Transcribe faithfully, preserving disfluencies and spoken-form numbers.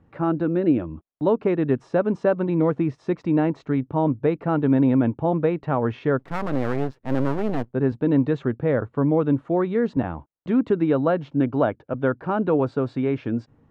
Condominium. Located at seven seventy Northeast sixty-ninth Street, Palm Bay. Condominium and Palm Bay Towers share common areas and a marina that has been in disrepair for more than four years now. Due to the alleged neglect of their condo associations,